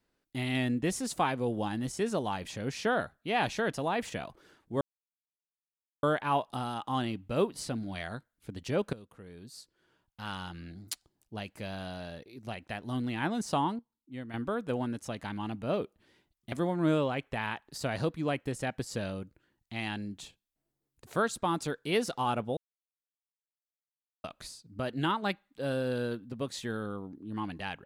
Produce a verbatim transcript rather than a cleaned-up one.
And this is five oh one. This is a live show. Sure. Yeah, sure. It's a live show. We're, we're out uh, on a boat somewhere for the Joko cruise. Um, like uh, like that Lonely Island song. You remember? The one that's like, I'm on a boat. Everyone really liked that. So I hope you like this episode. And the first sponsor is Audible books, but not like uh, the books your your mom and dad read.